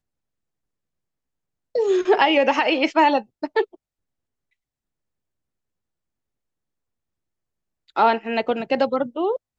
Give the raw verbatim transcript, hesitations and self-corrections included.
ايوه ده حقيقي فعلا. اه احنا كنا كده برضو.